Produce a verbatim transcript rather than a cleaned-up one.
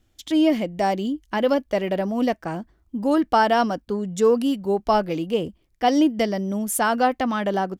ರಾಷ್ಟ್ರೀಯ ಹೆದ್ದಾರಿ ಅರವತ್ತೆರಡರ ಮೂಲಕ ಗೋಲ್ಪಾರಾ ಮತ್ತು ಜೋಗಿಘೋಪಾಗಳಿಗೆ ಕಲ್ಲಿದ್ದಲನ್ನು ಸಾಗಾಟ ಮಾಡಲಾಗುತ್ತದೆ.